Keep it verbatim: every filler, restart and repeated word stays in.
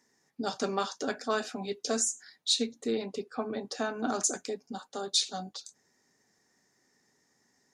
Nach der Machtergreifung Hitlers schickte ihn die Komintern als Agent nach Deutschland.